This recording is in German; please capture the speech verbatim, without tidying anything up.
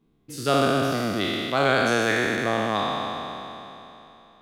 zusammen, weil wir sehr, sehr gut waren.